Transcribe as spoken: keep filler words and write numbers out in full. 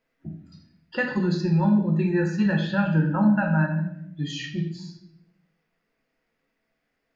Quatre de ses membres ont exercé la charge de Landamman de Schwyz.